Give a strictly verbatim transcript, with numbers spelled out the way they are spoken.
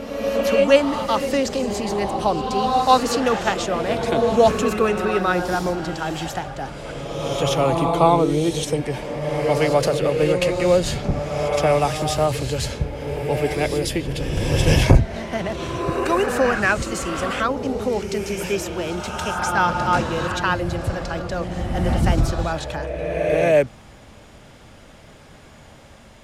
To win our first game of the season against Ponty, obviously no pressure on it. What was going through your mind at that moment in time as you stepped up? Just trying to keep calm and really just thinking, not thinking about how big a kick it was. Try to relax myself and just hopefully connect with the speech, which I did. Going forward now to the season, how important is this win to kickstart our year of challenging for the title and the defence of the Welsh Cup? Yeah.